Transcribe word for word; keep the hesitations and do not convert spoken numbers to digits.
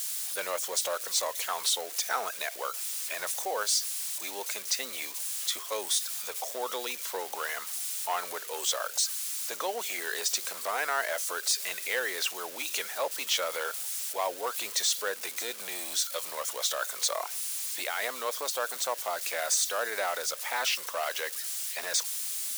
the Northwest Arkansas Council Talent Network. And of course, we will continue to host the quarterly program Onward Ozarks. The goal here is to combine our efforts in areas where we can help each other while working to spread the good news of Northwest Arkansas. The I Am Northwest Arkansas podcast started out as a passion project and has